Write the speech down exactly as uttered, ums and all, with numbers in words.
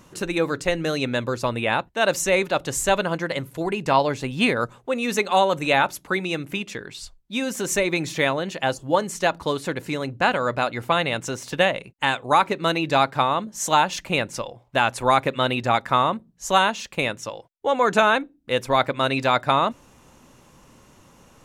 To the over ten million members on the app that have saved up to seven hundred forty dollars a year when using all of the app's premium features. Use the Savings Challenge as one step closer to feeling better about your finances today at rocketmoney.com slash cancel. That's rocketmoney.com slash cancel. One more time, it's rocketmoney dot com